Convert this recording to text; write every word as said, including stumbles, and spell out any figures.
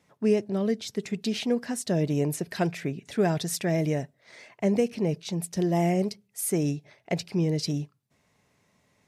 We acknowledge the traditional custodians of country throughout Australia and their connections to land, sea and community.